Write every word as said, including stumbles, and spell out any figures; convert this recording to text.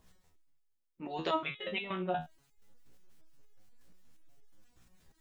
वो तो हमेशा से ही उनका